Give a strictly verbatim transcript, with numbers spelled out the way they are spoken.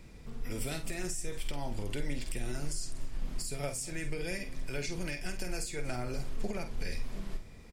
Le vingt et un septembre deux mille quinze sera célébrée la Journée internationale pour la paix.